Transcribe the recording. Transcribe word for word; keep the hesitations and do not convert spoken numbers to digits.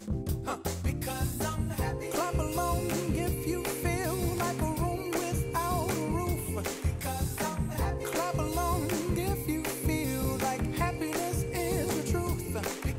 huh, because I'm happy. Clap along if you feel like a room without a roof, because I'm happy. Clap along if you feel like happiness is the truth.